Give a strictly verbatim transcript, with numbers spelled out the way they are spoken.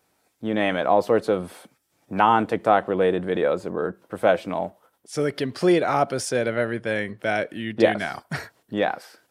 you name it, all sorts of non-TikTok related videos that were professional. So the complete opposite of everything that you do yes. now. Yes.